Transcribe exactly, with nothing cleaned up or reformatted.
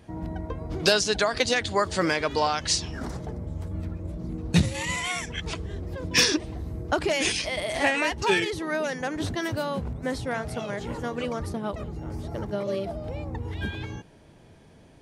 Does the Darkitect work for Mega Bloks? Okay, uh, my party's ruined. I'm just gonna go mess around somewhere because nobody wants to help me, so I'm just gonna go leave.